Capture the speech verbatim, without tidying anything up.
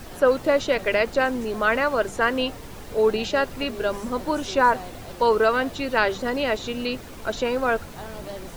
चौथ्या शेंकड्याच्या निमाण्या वर्सांनी ओडिशांतली ब्रह्मपूर शार पौरवांची राजधानी आशिल्ली अशेंय वळखतात.